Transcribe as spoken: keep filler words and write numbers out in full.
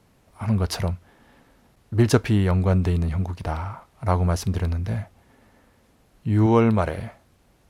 하는 것처럼 밀접히 연관되어 있는 형국이다 라고 말씀드렸는데 유월 말에